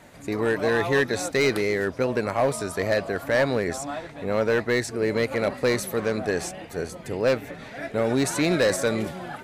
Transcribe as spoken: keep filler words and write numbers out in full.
They were they're here to stay. They were building houses. They had their families. You know, they're basically making a place for them to to, to live. You know, we've seen this, and